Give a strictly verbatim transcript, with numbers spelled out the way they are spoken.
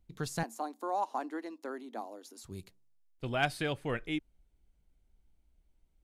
percent, selling for one hundred thirty dollars this week. The last sale for an eight